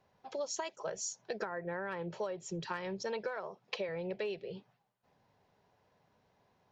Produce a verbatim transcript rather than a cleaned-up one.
A couple of cyclists, a gardener I employed sometimes, and a girl carrying a baby.